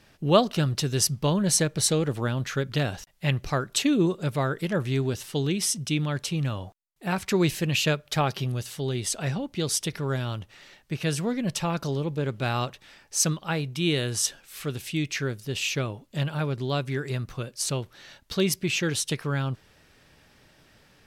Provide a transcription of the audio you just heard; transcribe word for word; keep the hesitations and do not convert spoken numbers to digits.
Welcome to this bonus episode of Round Trip Death and part two of our interview with Felice DiMartino. After we finish up talking with Felice, I hope you'll stick around because we're going to talk a little bit about some ideas for the future of this show, and I would love your input. So please be sure to stick around.